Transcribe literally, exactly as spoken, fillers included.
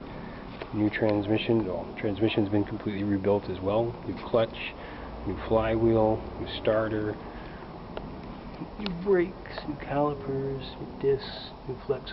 New transmission. Oh, transmission's been completely rebuilt as well. New clutch, new flywheel, new starter, new brakes, new calipers, new discs, new flex